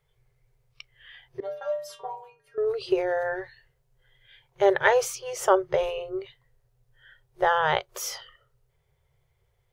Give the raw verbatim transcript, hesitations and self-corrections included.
And if I'm scrolling through here and I see something that